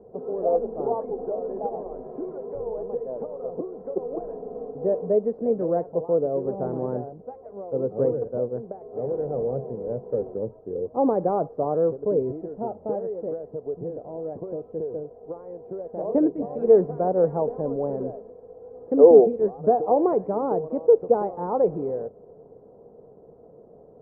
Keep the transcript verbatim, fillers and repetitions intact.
Before that started. Two to go at Daytona. Who's going to win it? Just, they just need to wreck before the overtime line. So this race is over. I wonder how watching NASCAR drunk feels. Oh my God, Sauter, please. Top five or six. All wreck those systems. Timothy Peters better help him win. Timothy oh. Peters bet. Oh my God, get this guy out of here.